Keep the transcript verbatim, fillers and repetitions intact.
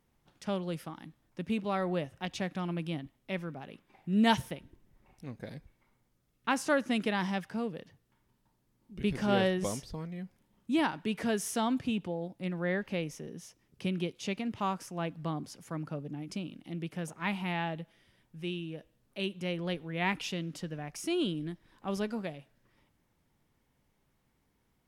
Totally fine. The people I were with, I checked on them again. Everybody. Nothing. Okay. I started thinking I have COVID. Because, because you have bumps on you? Yeah, because some people, in rare cases, can get chicken pox-like bumps from COVID nineteen. And because I had the eight-day late reaction to the vaccine, I was like, okay,